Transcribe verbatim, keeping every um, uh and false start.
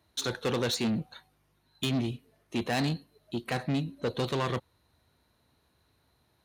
extractora de zinc, indi, titani i cadmi de tota la República.